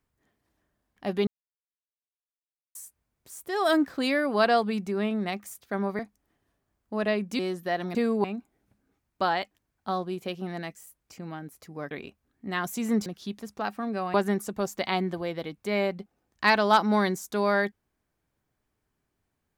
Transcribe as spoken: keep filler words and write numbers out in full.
I've been still unclear what I'll be doing next from over here. What I do is that I'm going to do, but I'll be taking the next two months to work three. Now, season two, to keep this platform going, wasn't supposed to end the way that it did. I had a lot more in store.